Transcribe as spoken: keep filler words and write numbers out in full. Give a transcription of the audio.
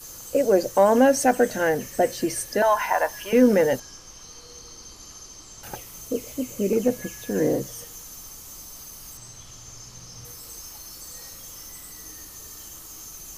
It was almost supper time, but she still had a few minutes. Look how pretty the picture is.